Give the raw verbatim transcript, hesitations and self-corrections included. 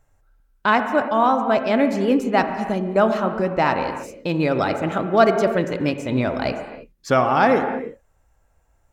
I put all of my energy into that because I know how good that is in your life and how, what a difference it makes in your life. So I,